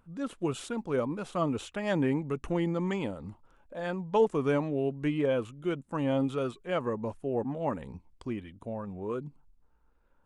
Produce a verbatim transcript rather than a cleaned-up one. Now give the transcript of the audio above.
This was simply a misunderstanding between the men, and both of them will be as good friends as ever before morning," pleaded Cornwood.